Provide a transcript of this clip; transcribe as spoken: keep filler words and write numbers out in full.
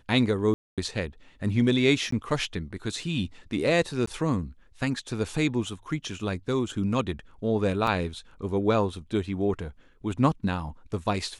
Anger rose his head, and humiliation crushed him, because he, the heir to the throne, thanks to the fables of creatures like those who nodded all their lives over wells of dirty water, was not now the vice